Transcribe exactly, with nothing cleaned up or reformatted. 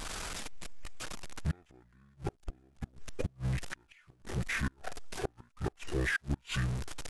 communication routière avec la France voisine.